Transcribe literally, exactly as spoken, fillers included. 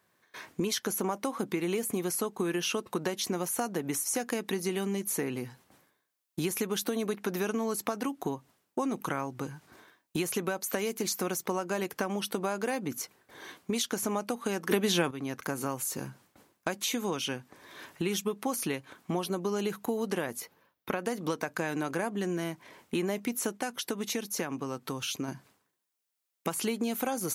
Мишка-самотоха перелез невысокую решетку дачного сада без всякой определенной цели. Если бы что-нибудь подвернулось под руку, он украл бы. Если бы обстоятельства располагали к тому, чтобы ограбить, Мишка-самотоха и от грабежа бы не отказался. Отчего же? Лишь бы после можно было легко удрать, продать блатакаю награбленное и напиться так, чтобы чертям было тошно. Последняя фраза